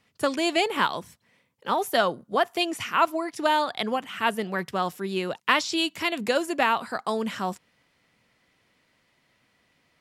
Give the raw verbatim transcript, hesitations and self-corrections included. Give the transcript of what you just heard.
to live in health, and also what things have worked well and what hasn't worked well for you as she kind of goes about her own health.